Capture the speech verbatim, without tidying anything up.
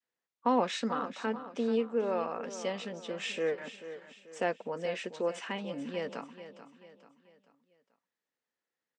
哦，是吗？他第一个先生就是在国内是做餐饮业的。